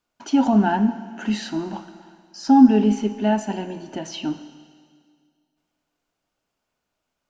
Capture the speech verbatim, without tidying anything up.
La partie romane, plus sombre, semble laisser place à la méditation.